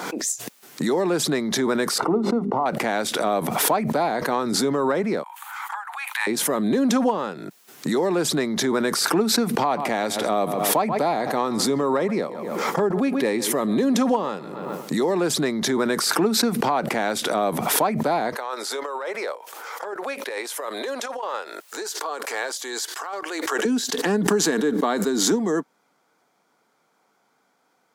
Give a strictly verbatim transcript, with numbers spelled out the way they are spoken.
Thanks. You're listening to an exclusive podcast of Fight Back on Zoomer Radio. Heard weekdays from noon to one. You're listening to an exclusive podcast of Fight Back on Zoomer Radio. Heard weekdays from noon to one. You're listening to an exclusive podcast of Fight Back on Zoomer Radio. Heard weekdays from noon to one. This podcast is proudly produced and presented by the Zoomer